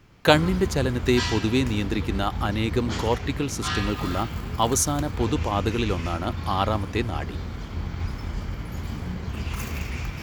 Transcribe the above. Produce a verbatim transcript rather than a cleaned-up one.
കണ്ണിന്റെ ചലനത്തെ പൊതുവെ നിയന്ത്രിക്കുന്ന അനേകം കോർട്ടിക്കൽ സിസ്റ്റങ്ങൾക്കുള്ള അവസാന പൊതുപാതകളിലൊന്നാണ് ആറാമത്തെ നാഡി.